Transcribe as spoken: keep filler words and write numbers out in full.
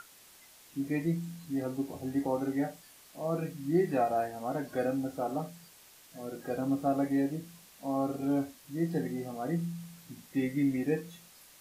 ठीक है जी। ये हल्दी हल्दी पाउडर गया और ये जा रहा है हमारा गरम मसाला, और गरम मसाला गया जी। और ये चल गई हमारी देगी मिर्च,